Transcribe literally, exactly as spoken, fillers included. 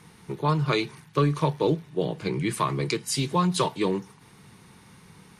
關係對確保和平與繁榮嘅至關作用。